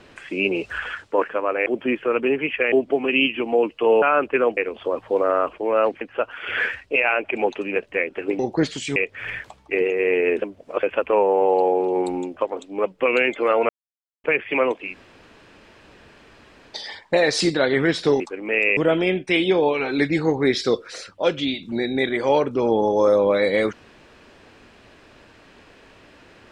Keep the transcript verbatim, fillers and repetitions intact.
Fini, Porca Valena. Dal punto di vista della beneficenza, un pomeriggio molto tante, no? Insomma, fu una, fu una offensa e anche molto divertente. Quindi, oh, questo sì. eh, eh, è stato insomma, una, probabilmente una, una pessima notizia. Eh sì, Draghi, questo sì, per me... sicuramente io le dico questo. Oggi nel, nel ricordo è